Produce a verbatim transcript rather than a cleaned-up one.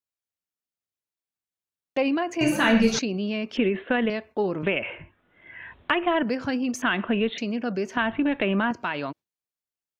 قیمت سنگ چینی کریستال قروه. اگر بخواهیم سنگ‌های چینی را به ترتیب قیمت بیان